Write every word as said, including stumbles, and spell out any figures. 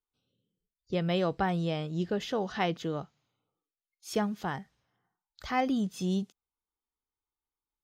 也没有扮演一个受害者。相反，他立即